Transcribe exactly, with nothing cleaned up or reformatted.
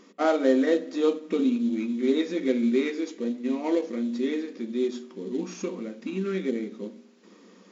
Parla e legge otto lingue: inglese, gallese, spagnolo, francese, tedesco, russo, latino e greco.